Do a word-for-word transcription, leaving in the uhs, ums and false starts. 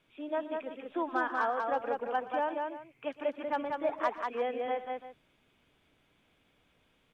sino que se suma a otra preocupación que es precisamente accidentes